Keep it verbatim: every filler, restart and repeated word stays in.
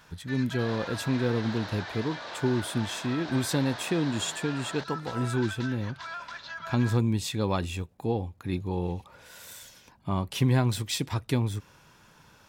지금 저 애청자 여러분들 대표로 조울순 씨, 울산의 최현주 씨, 최현주 씨가 또 멀리서 오셨네요. 강선미 씨가 와주셨고, 그리고 어, 김향숙 씨, 박경숙